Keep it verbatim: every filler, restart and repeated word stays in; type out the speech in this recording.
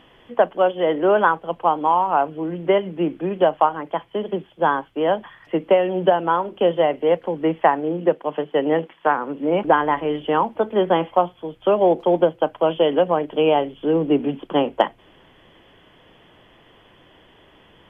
Ce projet-là, l'entrepreneur a voulu dès le début de faire un quartier résidentiel. C'était une demande que j'avais pour des familles de professionnels qui s'en venaient dans la région. Toutes les infrastructures autour de ce projet-là vont être réalisées au début du printemps.